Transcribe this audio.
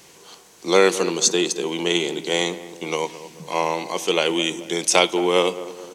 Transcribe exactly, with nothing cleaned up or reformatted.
learn from the mistakes that we made in the game. You know, um, I feel like we didn't tackle well.